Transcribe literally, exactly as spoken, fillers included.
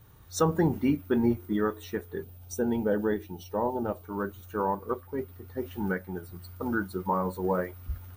Something deep beneath the Earth shifted, sending vibrations strong enough to register on earthquake detection mechanisms hundreds of miles away.